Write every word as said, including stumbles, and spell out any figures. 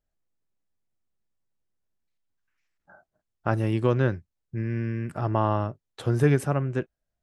아니야, 이거는, 음, 아마 전 세계 사람들,